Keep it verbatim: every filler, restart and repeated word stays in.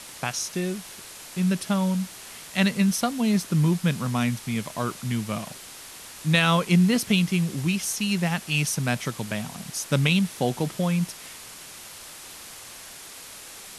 festive in the tone, and in some ways the movement reminds me of Art Nouveau. Now, in this painting, we see that asymmetrical balance. The main focal point